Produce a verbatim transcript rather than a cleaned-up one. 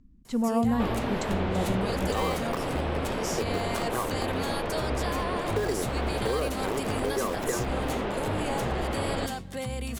Tomorrow night between eleven and twelve.